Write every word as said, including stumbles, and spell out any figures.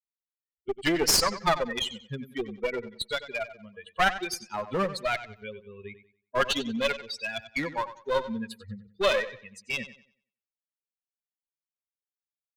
But due to some combination of him feeling better than expected after Monday's practice and Al Durham's lack of availability, Archie and the medical staff earmarked twelve minutes for him to play against Gannon.